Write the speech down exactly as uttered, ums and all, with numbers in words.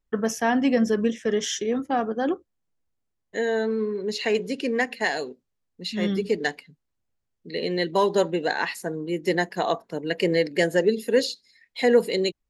بس عندي جنزبيل فريش، ينفع بدله؟ أم، مش هيديك النكهة قوي، مش هيديك امم. النكهة، لأن البودر بيبقى أحسن، بيدي نكهة أكتر، لكن الجنزبيل فريش حلو في إنك